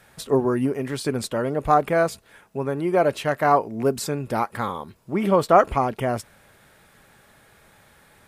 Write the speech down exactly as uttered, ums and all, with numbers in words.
or were you interested in starting a podcast? Well, then you got to check out Libsyn dot com. We host our podcast